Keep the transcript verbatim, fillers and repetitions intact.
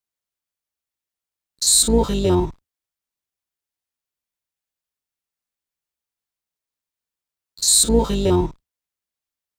Souriant. Souriant.